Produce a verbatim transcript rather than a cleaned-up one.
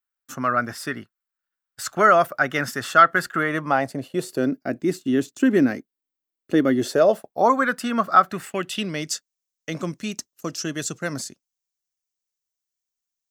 from around the city. Square off against the sharpest creative minds in Houston at this year's Trivia Night. Play by yourself or with a team of up to four teammates and compete for trivia supremacy.